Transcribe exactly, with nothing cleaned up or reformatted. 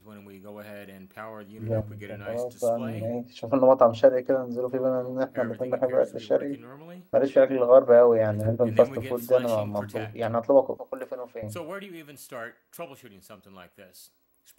when we go ahead and power the unit up, we get a nice display. شوف إنه مطعم شرقي كده ننزلوا فيه بما إن إحنا الاتنين بنحب الأكل الشرقي. ماليش في الأكل الغربي أوي يعني أنت الفاست فود ده أنا مطلوب يعني أطلبه كل فين وفين. So where do you even start troubleshooting something like this?